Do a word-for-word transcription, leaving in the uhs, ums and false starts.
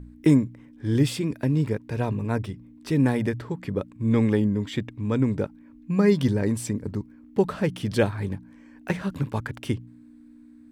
ꯏꯪ ꯂꯤꯁꯤꯡ ꯑꯅꯤꯒ ꯇꯔꯥꯃꯉꯥꯒꯤ ꯆꯦꯟꯅꯥꯏꯗ ꯊꯣꯛꯈꯤꯕ ꯅꯣꯡꯂꯩ-ꯅꯨꯡꯁꯤꯠ ꯃꯅꯨꯡꯗ ꯃꯩꯒꯤ ꯂꯥꯏꯟꯁꯤꯡ ꯑꯗꯨ ꯄꯣꯈꯥꯏꯈꯤꯗ꯭ꯔꯥ ꯍꯥꯏꯅ ꯑꯩꯍꯥꯛꯅ ꯄꯥꯈꯠꯈꯤ ꯫